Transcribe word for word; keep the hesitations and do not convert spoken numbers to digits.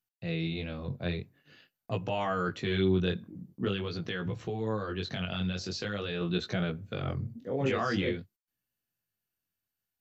a you know a a bar or two that really wasn't there before, or just kind of unnecessarily, it'll just kind of um, jar you.